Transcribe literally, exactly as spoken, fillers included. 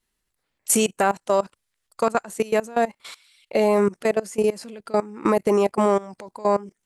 citas, todas cosas así, ya sabes. Em, pero sí, eso es lo que me tenía como un poco